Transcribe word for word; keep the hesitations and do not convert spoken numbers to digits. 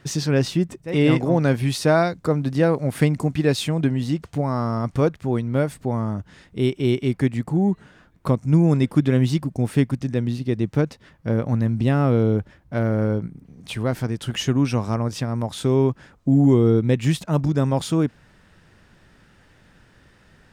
C'est sur la suite. Et, et en gros, on a vu ça comme de dire on fait une compilation de musique pour un, un pote, pour une meuf, pour un... Et, et, et que du coup, quand nous, on écoute de la musique ou qu'on fait écouter de la musique à des potes, euh, on aime bien, euh, euh, tu vois, faire des trucs chelous, genre ralentir un morceau ou euh, mettre juste un bout d'un morceau et